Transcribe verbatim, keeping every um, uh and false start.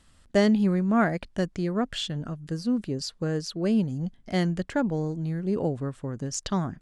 Then he remarked that the eruption of Vesuvius was waning and the trouble nearly over for this time.